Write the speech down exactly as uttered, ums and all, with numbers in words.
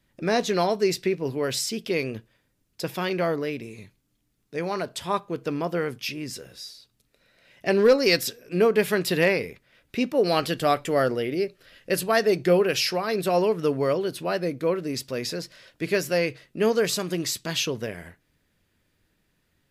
Imagine all these people who are seeking to find Our Lady. They want to talk with the mother of Jesus. And really, it's no different today. People want to talk to Our Lady. It's why they go to shrines all over the world. It's why they go to these places, because they know there's something special there.